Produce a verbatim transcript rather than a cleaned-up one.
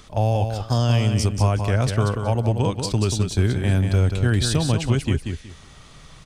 all, all kinds, kinds of podcasts or audible books to listen to and uh, carry so much with you.